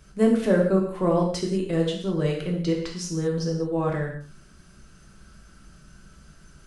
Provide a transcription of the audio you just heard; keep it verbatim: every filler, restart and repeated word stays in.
Then Fergo crawled to the edge of the lake and dipped his limbs in the water.